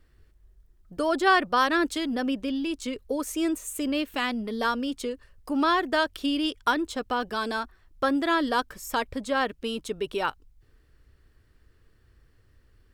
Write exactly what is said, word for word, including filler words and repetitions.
दो ज्हार बारां च नमीं दिल्ली च ओसियन्स सिनेफैन नलामी च कुमार दा खीरी अनछपा गाना पंदरां लक्ख सट्ठ ज्हार रपेंऽ च बिकेआ।